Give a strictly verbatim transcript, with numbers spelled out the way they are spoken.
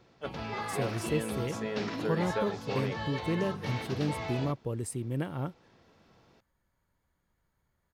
ᱥᱟᱨᱵᱷᱤᱥᱮᱥ ᱥᱮ Karnataka bank two-wheeler insurance ᱵᱤᱢᱟ ᱯᱚᱞᱤᱥᱤ ᱢᱮᱱᱟᱜᱼᱟ ?